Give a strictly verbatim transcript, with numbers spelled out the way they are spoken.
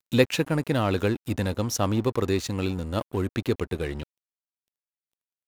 ലക്ഷക്കണക്കിന് ആളുകൾ ഇതിനകം സമീപ പ്രദേശങ്ങളിൽ നിന്ന് ഒഴിപ്പിക്കപ്പെട്ടു കഴിഞ്ഞു.